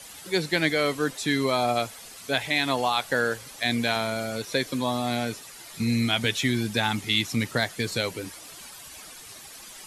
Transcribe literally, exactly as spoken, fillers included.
I'm just going to go over to uh, the Hannah locker and uh, say something like, mm, I bet you was a dime piece. Let me crack this open.